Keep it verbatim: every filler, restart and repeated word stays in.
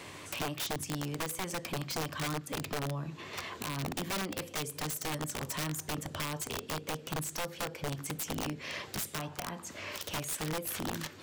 connection to you. This is a connection you can't ignore. Um, even if there's distance or time spent apart, it, it, they can still feel connected to you despite that. Okay, so let's see.